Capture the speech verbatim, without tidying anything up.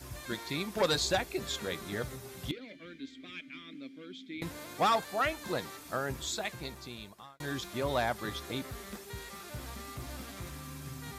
team for the second straight year. Gill earned a spot on the first team, while Franklin earned second team honors. Gill averaged eight